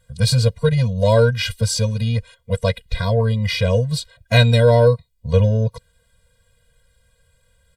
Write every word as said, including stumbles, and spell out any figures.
This is a pretty large facility with like towering shelves, and there are little